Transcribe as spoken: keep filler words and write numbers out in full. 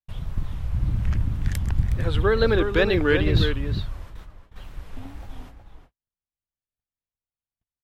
It has a very limited very bending, limited radius. bending radius.